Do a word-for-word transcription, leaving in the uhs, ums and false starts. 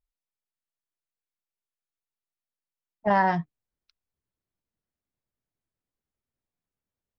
Tá.